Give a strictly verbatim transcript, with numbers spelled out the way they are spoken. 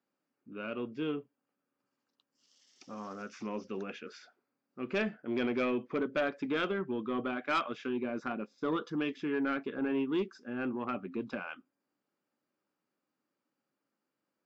That'll do. Oh, that smells delicious. Okay, I'm going to go put it back together. We'll go back out. I'll show you guys how to fill it to make sure you're not getting any leaks, and we'll have a good time.